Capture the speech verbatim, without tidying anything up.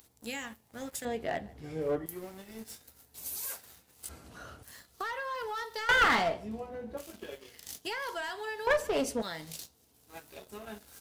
Yeah, that looks really good. Can I order you one of these? Why do I want that? You want a double jacket. Yeah, but I want a North Face one. Not that time.